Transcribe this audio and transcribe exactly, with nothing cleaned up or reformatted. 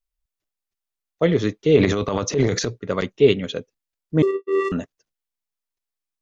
Paljusid keeli suudavad selgeks õppida vaid geeniused, meie annet.